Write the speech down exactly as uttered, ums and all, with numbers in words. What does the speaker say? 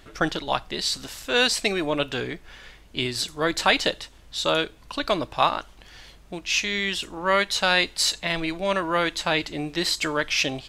print it like this. So the first thing we want to do is rotate it. So click on the part, we'll choose rotate, and we want to rotate in this direction